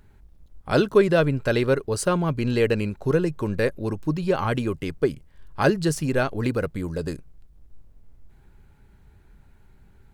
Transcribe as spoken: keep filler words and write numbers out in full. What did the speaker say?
அல் கொய்தாவின் தலைவர் Osama bin லேடனின் குரலைக் கொண்ட ஒரு புதிய ஆடியோ டேப்பை அல் ஜஸீரா ஒளிபரப்பியுள்ளது.